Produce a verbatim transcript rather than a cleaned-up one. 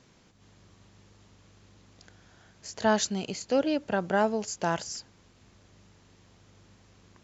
страшные истории про бравл старс